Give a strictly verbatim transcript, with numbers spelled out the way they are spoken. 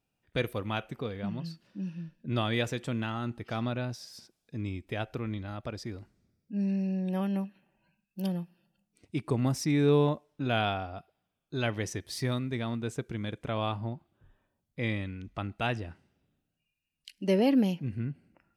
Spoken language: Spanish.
performático, digamos. Uh-huh, uh-huh. ¿No habías hecho nada ante cámaras, ni teatro, ni nada parecido? Mm, no, no. No, no. ¿Y cómo ha sido la, la recepción, digamos, de ese primer trabajo en pantalla? ¿De verme? Uh-huh.